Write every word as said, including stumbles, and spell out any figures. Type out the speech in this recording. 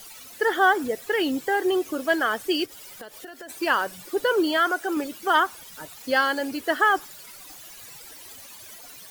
पुत्रः यत्र इंटर्निंग कुर्वन् आसीत् तत्र तस्य अद्भुतं नियामकं मिलित्वा अत्यानन्दितः।